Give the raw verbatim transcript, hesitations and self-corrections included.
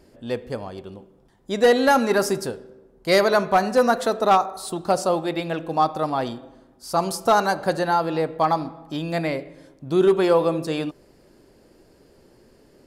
ലഭ്യമായിരുന്നു. ഇതെല്ലാം നിരസിച്ച് കേവലം പഞ്ചനക്ഷത്ര സുഖ സൗകര്യങ്ങൾക്ക് മാത്രമായി സംസ്ഥാന ഖജനാവിലെ പണം ഇങ്ങനെ ദുരുപയോഗം ചെയ്യുന്നു.